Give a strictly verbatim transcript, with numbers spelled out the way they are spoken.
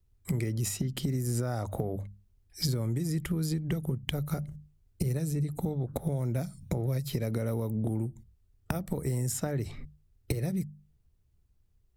ng'egisiikirizzaako. Zombi zituuziddwa ku ttaka era ziriko obukonda obwa kiragala waggulu. Apo ensale erabika